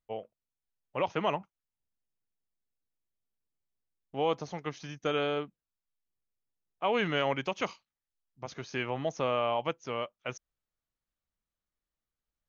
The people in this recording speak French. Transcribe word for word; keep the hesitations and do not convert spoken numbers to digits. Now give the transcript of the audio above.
Bon, on leur fait mal, hein. Bon, de toute façon, comme je t'ai dit tout à l'heure... Ah oui, mais on les torture. Parce que c'est vraiment ça... En fait, euh, elles